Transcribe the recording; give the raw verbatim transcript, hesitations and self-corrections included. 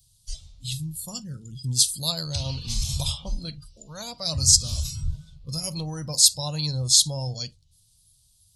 even funner, where you can just fly around and bomb the crap out of stuff without having to worry about spotting in a small, like,